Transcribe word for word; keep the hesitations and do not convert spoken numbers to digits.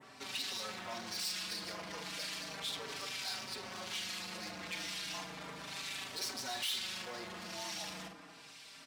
People are among us, then God will affect them. There's sort of a thousand language. This is actually quite normal.